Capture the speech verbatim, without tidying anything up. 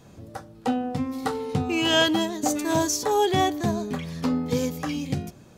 Y en esta soledad pedirte